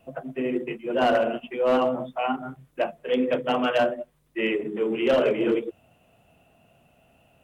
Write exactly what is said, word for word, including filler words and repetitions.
bastante deteriorada, no llegábamos a las treinta cámaras de seguridad o de video